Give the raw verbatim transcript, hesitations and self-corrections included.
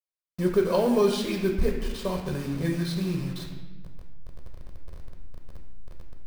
You could almost see the pitch softening in the seas.